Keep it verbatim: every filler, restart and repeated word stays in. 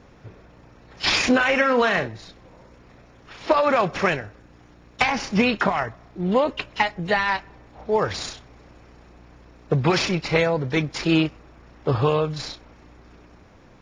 Snyder lens, photo printer, S D card. Look at that horse. The bushy tail, the big teeth, the hooves.